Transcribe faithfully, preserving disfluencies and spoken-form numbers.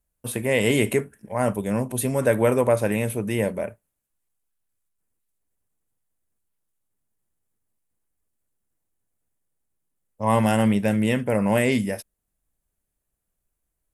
No sé qué, ey, es que, bueno, porque no nos pusimos de acuerdo para salir en esos días, ¿vale? No, mano, a mí también, pero no, ey, ya